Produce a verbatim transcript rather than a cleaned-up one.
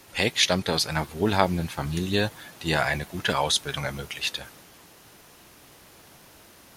Peck stammte aus einer wohlhabenden Familie, die ihr eine gute Ausbildung ermöglichte.